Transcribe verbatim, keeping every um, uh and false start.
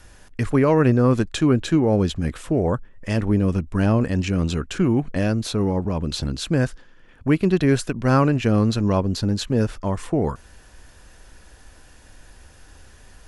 If we already know that two and two always make four, and we know that Brown and Jones are two, and so are Robinson and Smith, we can deduce that Brown and Jones and Robinson and Smith are four.